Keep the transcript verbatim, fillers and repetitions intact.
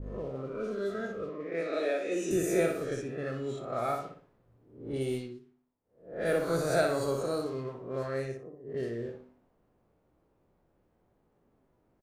Sí, es cierto que sí tiene mucho trabajo. Y, pero pues, o sea, nosotros no, no es, eh,